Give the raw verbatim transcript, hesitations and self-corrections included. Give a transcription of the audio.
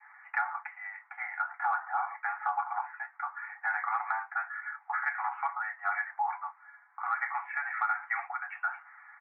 Diciamo che, che la ditta Allianz pensava con affetto e regolarmente ho scritto una sorta di diario di bordo, cosa che consiglio di fare a chiunque decida